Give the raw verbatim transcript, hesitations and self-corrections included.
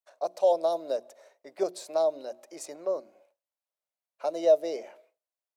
Att ta namnet, Guds namnet i sin mun. Han är Javé.